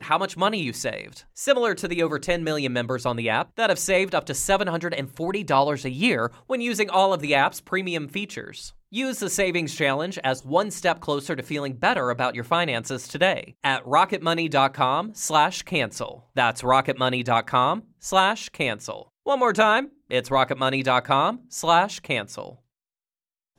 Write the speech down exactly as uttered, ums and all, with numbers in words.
how much money you saved. Similar to the over ten million members on the app that have saved up to seven hundred forty dollars a year when using all of the app's premium features. Use the Savings Challenge as one step closer to feeling better about your finances today at rocketmoney.com slash cancel. That's rocketmoney.com slash cancel. One more time, it's rocketmoney.com slash cancel.